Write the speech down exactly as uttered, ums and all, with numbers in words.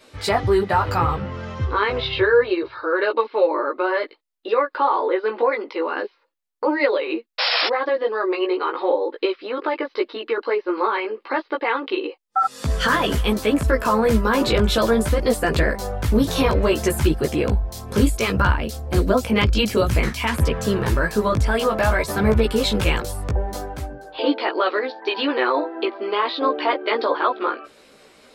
jet blue dot com. I'm sure you've heard it before, but your call is important to us. Really. Rather than remaining on hold, if you'd like us to keep your place in line, press the pound key. Hi, and thanks for calling My Gym Children's Fitness Center. We can't wait to speak with you. Please stand by, and we'll connect you to a fantastic team member who will tell you about our summer vacation camps. Hey pet lovers, did you know it's National Pet Dental Health Month?